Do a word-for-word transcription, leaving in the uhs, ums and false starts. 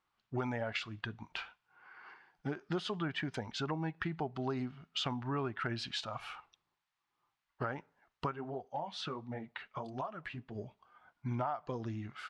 when they actually didn't. This will do two things. It'll make people believe some really crazy stuff, right? But it will also make a lot of people not believe